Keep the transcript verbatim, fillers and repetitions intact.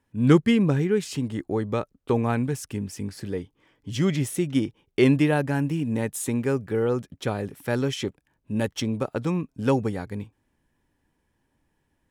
ꯅꯨꯄꯤ ꯃꯍꯩꯔꯣꯏꯁꯤꯡꯒꯤ ꯑꯣꯏꯕ ꯇꯣꯉꯥꯟꯕ ꯁ꯭ꯀꯤꯝꯁꯤꯡꯁꯨ ꯂꯩ꯫ ꯌꯨ ꯖꯤ ꯁꯤꯒꯤ Indira Gandhi net single girl child ꯐꯦꯂꯣꯁꯤꯞꯅꯆꯤꯡꯕ ꯑꯗꯨꯝ ꯂꯧꯕ ꯌꯥꯒꯅꯤ꯫